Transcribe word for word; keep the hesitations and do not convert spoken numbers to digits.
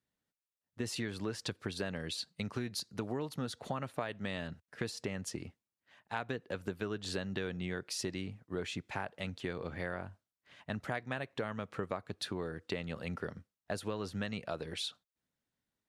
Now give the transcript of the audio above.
This year's list of presenters includes the world's most quantified man, Chris Dancy, abbot of the Village Zendo in New York City, Roshi Pat Enkyo O'Hara, and pragmatic Dharma provocateur Daniel Ingram, as well as many others.